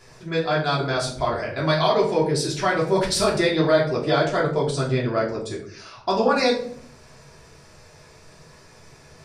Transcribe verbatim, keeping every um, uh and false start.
admit I'm not a massive Potterhead. And my autofocus is trying to focus on Daniel Radcliffe. Yeah, I try to focus on Daniel Radcliffe too. On the one hand,